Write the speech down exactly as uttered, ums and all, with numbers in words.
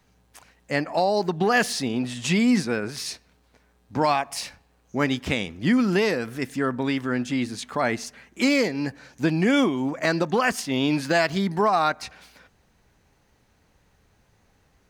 and all the blessings Jesus brought when he came. You live, if you're a believer in Jesus Christ, in the new and the blessings that he brought